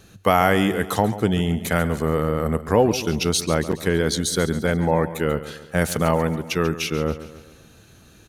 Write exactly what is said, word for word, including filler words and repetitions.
by accompanying kind of a, an approach than just like, okay, as you said in Denmark, uh, half an hour in the church, uh,